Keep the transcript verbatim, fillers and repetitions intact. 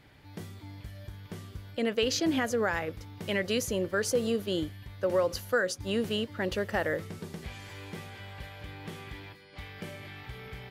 Innovation has arrived. Introducing Versa U V, the world's first U V printer cutter.